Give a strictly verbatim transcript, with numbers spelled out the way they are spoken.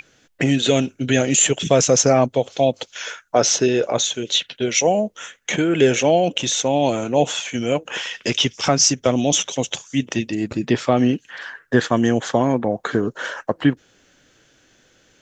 une zone ou bien une surface assez importante à, ces- à ce type de gens que les gens qui sont euh, non-fumeurs et qui principalement se construisent des, des, des, des familles, des familles enfin. Donc, euh, la plus